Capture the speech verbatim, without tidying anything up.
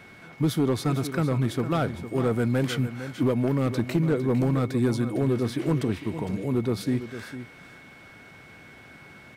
müssen wir doch sagen, das kann doch nicht so bleiben. Oder wenn Menschen über Monate, Kinder über Monate hier sind, ohne dass sie Unterricht bekommen, ohne dass sie